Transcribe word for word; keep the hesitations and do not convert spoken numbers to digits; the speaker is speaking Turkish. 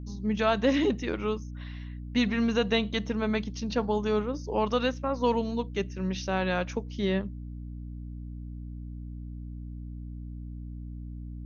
mücadele ediyoruz. Birbirimize denk getirmemek için çabalıyoruz. Orada resmen zorunluluk getirmişler ya. Çok iyi.